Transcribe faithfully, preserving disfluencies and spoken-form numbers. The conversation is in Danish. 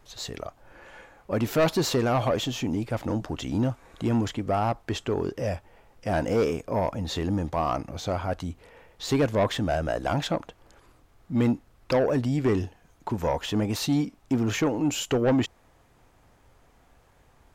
celler. Og de første celler har højst sandsynligt ikke haft nogen proteiner. De har måske bare bestået af R N A og en cellemembran, og så har de sikkert vokset meget, meget langsomt, men dog alligevel kunne vokse. Man kan sige, at evolutionens store